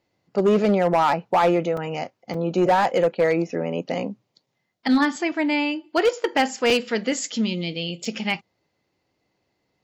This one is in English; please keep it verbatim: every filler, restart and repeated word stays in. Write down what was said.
believe in your why, why you're doing it. And you do that, it'll carry you through anything. And lastly, Renee, what is the best way for this community to connect?